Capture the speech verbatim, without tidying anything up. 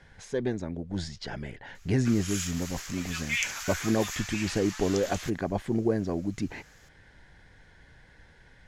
sebenza ngokuzijamela ngezinye zezinto abafuna ukuzenza bafuna ukuthuthukisa ibhola eAfrika bafuna ukwenza ukuthi